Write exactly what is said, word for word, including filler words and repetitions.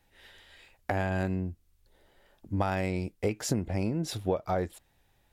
And my aches and pains, what I